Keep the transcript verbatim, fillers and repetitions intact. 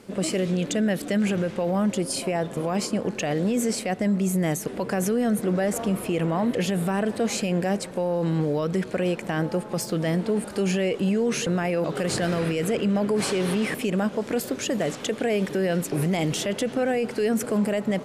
Pośredniczymy w tym, żeby połączyć świat właśnie uczelni ze światem biznesu, pokazując lubelskim firmom, że warto sięgać po młodych projektantów, po studentów, którzy już mają określoną wiedzę i mogą się w ich firmach po prostu przydać, czy projektując wnętrze, czy projektując konkretne